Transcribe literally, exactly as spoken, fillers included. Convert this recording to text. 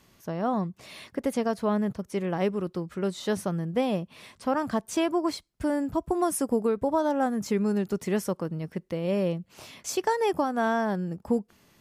어요. 그때 제가 좋아하는 덕질을 라이브로 또 불러주셨었는데 저랑 같이 해보고 싶은 퍼포먼스 곡을 뽑아달라는 질문을 또 드렸었거든요. 그때 시간에 관한 곡